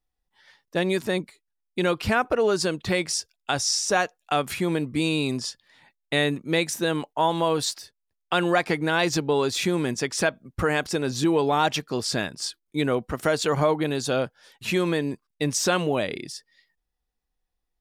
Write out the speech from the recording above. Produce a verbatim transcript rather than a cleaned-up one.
then you think, you know, capitalism takes a set of human beings and makes them almost unrecognizable as humans, except perhaps in a zoological sense. You know, Professor Hogan is a human in some ways.